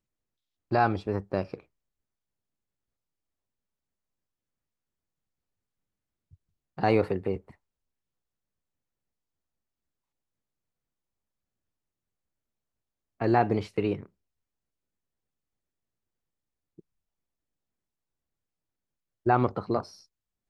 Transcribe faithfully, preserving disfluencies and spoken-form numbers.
لا مش بتتاكل. ايوه في البيت. لا بنشتريها. لا ما بتخلص.